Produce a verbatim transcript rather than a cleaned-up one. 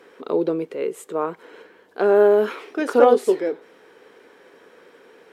udomiteljstva. Uh, Koje su kroz... usluge?